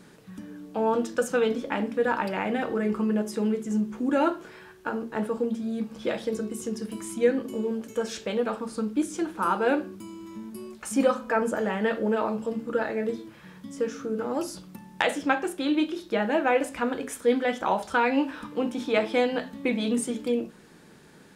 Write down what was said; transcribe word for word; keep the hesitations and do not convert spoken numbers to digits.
Und das verwende ich entweder alleine oder in Kombination mit diesem Puder, ähm, einfach um die Härchen so ein bisschen zu fixieren. Und das spendet auch noch so ein bisschen Farbe. Sieht auch ganz alleine ohne Augenbrauenpuder eigentlich sehr schön aus. Also ich mag das Gel wirklich gerne, weil das kann man extrem leicht auftragen und die Härchen bewegen sich den